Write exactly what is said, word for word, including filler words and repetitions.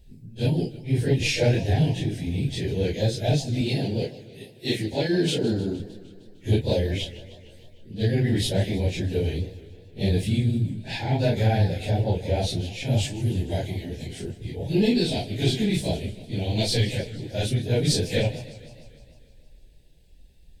don't be afraid to shut it down too if you need to. Like as as the D M, look, if your players are good players, they're going to be respecting what you're doing. And if you have that guy, that Catapult Chaos is just really wrecking everything for people, and maybe it's not, because it could be funny. You know, I'm not saying, as we, as we said, Catapult.